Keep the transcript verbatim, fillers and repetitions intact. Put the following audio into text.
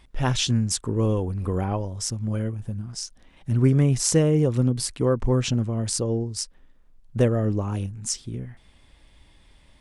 passions grow and growl somewhere within us, and we may say of an obscure portion of our souls, there are lions here.